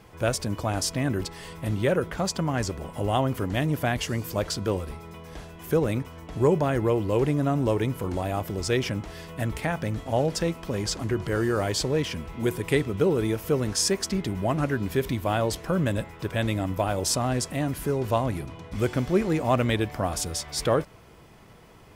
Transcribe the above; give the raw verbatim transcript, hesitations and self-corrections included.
best-in-class standards, and yet are customizable, allowing for manufacturing flexibility. Filling, row-by-row loading and unloading for lyophilization, and capping all take place under barrier isolation, with the capability of filling sixty to one hundred fifty vials per minute, depending on vial size and fill volume. The completely automated process starts